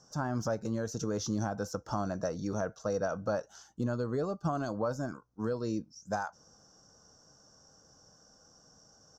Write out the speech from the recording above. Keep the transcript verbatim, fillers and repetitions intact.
times, like in your situation, you had this opponent that you had played up, but, you know, the real opponent wasn't really that